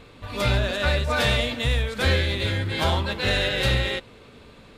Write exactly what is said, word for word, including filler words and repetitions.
Stay near me on the day.